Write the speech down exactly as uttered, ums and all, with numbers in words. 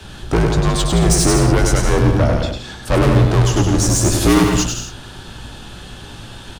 Portanto, nós conhecemos essa realidade. Falando então sobre esses efeitos